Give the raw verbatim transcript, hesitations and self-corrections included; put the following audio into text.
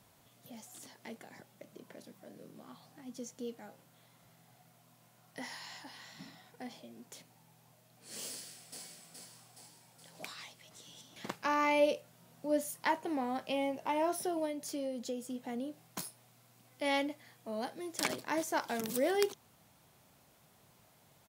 Yes, I got her birthday present from the mall. I just gave out uh, a hint. Why, Vicky? I was at the mall, and I also went to JCPenney. And well, let me tell you, I saw a really